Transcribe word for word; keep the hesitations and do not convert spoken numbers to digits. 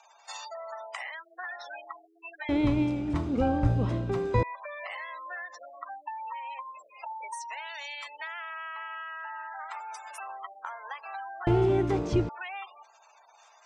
That you